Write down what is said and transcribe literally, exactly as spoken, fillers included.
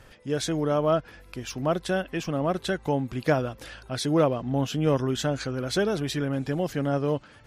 y aseguraba que su marcha es una marcha complicada. Aseguraba Monseñor Luis Ángel de las Heras, visiblemente emocionado